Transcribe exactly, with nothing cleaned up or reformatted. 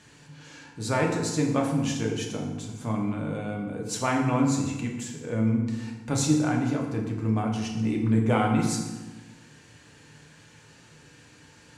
Seit es den Waffenstillstand von äh, zweiundneunzig gibt, ähm, passiert eigentlich auf der diplomatischen Ebene gar nichts.